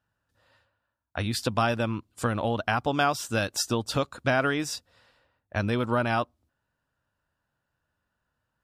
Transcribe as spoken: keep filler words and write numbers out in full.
I used to buy them for an old Apple mouse that still took batteries, and they would run out